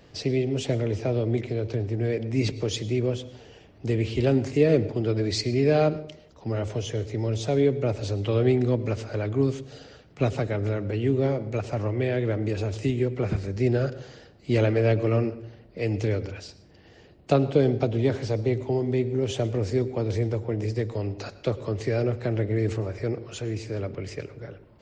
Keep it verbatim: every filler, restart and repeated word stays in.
Asimismo, se han realizado mil quinientos treinta y nueve dispositivos de vigilancia en puntos de visibilidad, como el Alfonso X el Sabio, Plaza Santo Domingo, Plaza de la Cruz, Plaza Cardenal Belluga, Plaza Romea, Gran Vía Salcillo, Plaza Cetina y Alameda de Colón, entre otras. Tanto en patrullajes a pie como en vehículos se han producido cuatrocientos cuarenta y siete contactos con ciudadanos que han requerido información o servicio de la policía local.